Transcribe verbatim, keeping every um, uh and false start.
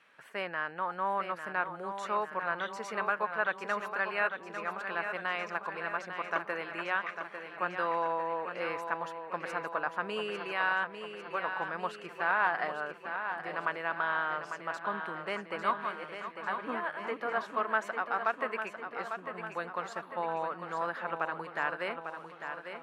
Cena, no, no, no cenar mucho por la noche. Sin embargo, claro, aquí en Australia, digamos que la cena es la comida más importante del día. Cuando eh, estamos conversando con la familia, bueno, comemos quizá eh, de una manera más, más contundente, ¿no? Habría, de todas formas, a, aparte de que es un buen consejo no dejarlo para muy tarde,